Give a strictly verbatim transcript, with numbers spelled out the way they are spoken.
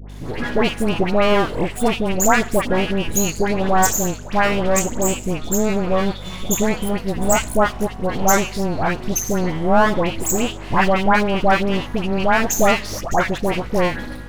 Especially the male is seeking multiple agencies, bringing out and carrying around the places, using them to influence his next justice with medicine and teaching warm basically, and then money and daddy figuring out mistakes like a favorite kid.